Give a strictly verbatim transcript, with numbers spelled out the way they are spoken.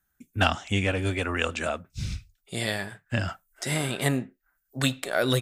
No, you got to go get a real job. Yeah. Yeah. Dang. And we uh, like